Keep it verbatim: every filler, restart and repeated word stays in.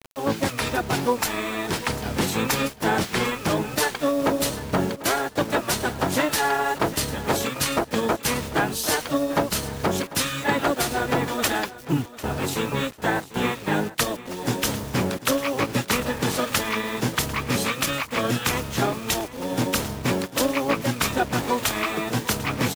lo que mira pa' comer, la vecinita tiene un gato, gato que mata por cenar, el vecinito que es tan sato, se tira y lo van a devorar, la vecinita tiene al topo, el topo que tiene que sorber, el vecinito le echa un moco, lo que mira pa' comer.